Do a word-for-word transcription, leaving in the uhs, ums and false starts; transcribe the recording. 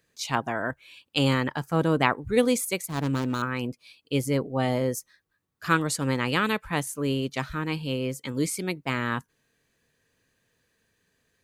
each other. And a photo that really sticks out in my mind is it was Congresswoman Ayanna Pressley, Jahana Hayes, and Lucy McBath